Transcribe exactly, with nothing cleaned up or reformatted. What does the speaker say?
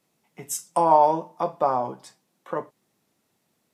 It's all about